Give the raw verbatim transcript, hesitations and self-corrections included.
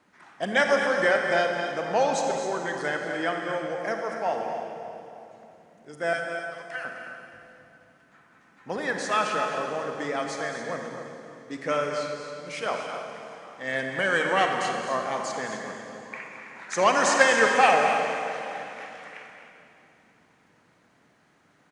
And never forget that the most important example a young girl will ever follow is that of a parent. Malia and Sasha are going to be outstanding women because Michelle and Marion Robinson are outstanding women. So understand your power.